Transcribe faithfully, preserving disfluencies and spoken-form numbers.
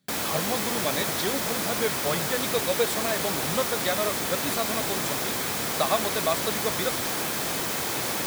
ଧର୍ମଗୁରୁମାନେ ଯେଉଁଭଳି ଭାବେ ବୈଜ୍ଞାନିକ ଗବେଷଣା ଏବଂ ଉନ୍ନତ ଜ୍ଞାନର କ୍ଷତି ସାଧନ କରୁଛନ୍ତି ତାହା ମୋତେ ବାସ୍ତବିକ ବିରକ୍ତ।